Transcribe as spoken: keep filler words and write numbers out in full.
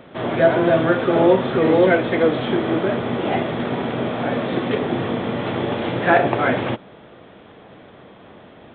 You got the limber, cool, cool. Try to check out the shoes a little bit. Yes. Alright, cut. Alright.